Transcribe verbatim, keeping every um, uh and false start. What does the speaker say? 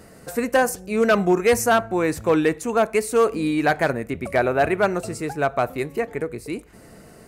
fritas y una hamburguesa pues con lechuga, queso y la carne típica. Lo de arriba no sé si es la paciencia, creo que sí.